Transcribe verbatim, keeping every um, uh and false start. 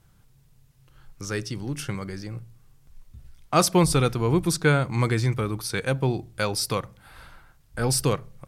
Зайти в лучший магазин. А спонсор этого выпуска — магазин продукции Apple L Store. L Store